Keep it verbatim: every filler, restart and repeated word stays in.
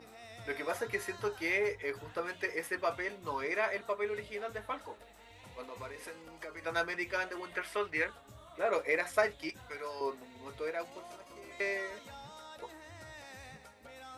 Lo que pasa es que siento que eh, justamente ese papel no era el papel original de Falcon. Cuando aparece en Capitán América de Winter Soldier, claro, era sidekick, pero no esto era un personaje...